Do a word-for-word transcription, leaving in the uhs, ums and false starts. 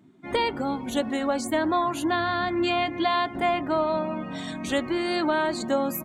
Tego, że byłaś zamożna, nie dlatego, że byłaś do